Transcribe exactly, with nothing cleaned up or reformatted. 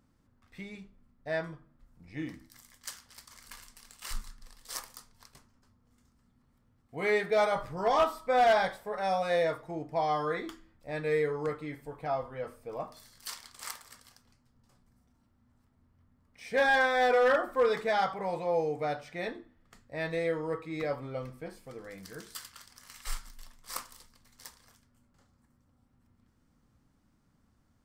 P M G. We've got a prospect for L A of Kupari and a rookie for Calgary of Phillips. Cheddar for the Capitals, Ovechkin, and a rookie of Lundqvist for the Rangers.